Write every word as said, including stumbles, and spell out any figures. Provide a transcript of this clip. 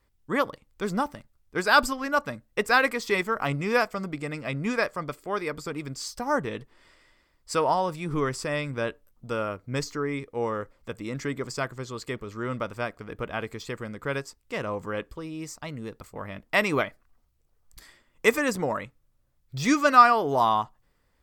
Really. There's nothing. There's absolutely nothing. It's Atticus Shaffer. I knew that from the beginning. I knew that from before the episode even started. So all of you who are saying that the mystery or that the intrigue of A Sacrificial Escape was ruined by the fact that they put Atticus Shaffer in the credits, get over it, please. I knew it beforehand. Anyway, if it is Maury, juvenile law